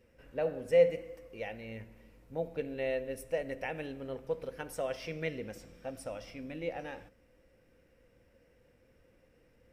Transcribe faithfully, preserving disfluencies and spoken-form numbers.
لو زادت يعني ممكن نست... نتعامل من القطر خمسة وعشرين مللي مثلا، خمسة وعشرين مللي. انا